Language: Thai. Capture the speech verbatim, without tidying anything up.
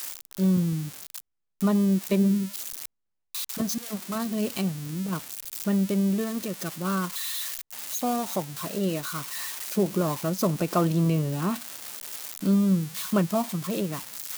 อืม มันเป็น มันสนุกมากเลยแอมแบบมันเป็นเรื่องเกี่ยวกับว่าพ่อของพระเอกอะค่ะถูกหลอกแล้วส่งไปเกาหลีเหนือ อืมเหมือนพ่อของพระเอกอะ